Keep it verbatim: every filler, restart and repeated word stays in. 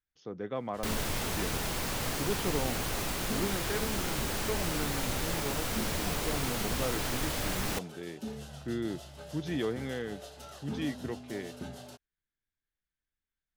그래서 내가 말하는 그것처럼 우리는 때로는 목적 없는 행위를 할 수 있고 목적 없는 뭔가를 즐길 수 있는 건데 그 굳이 여행을 굳이 그렇게